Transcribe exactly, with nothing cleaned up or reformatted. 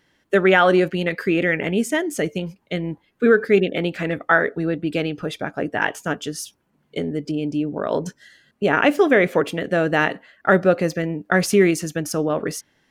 the reality of being a creator in any sense. I think in, if we were creating any kind of art, we would be getting pushback like that. It's not just in the D and D world. Yeah, I feel very fortunate though that our book has been, our series has been so well received.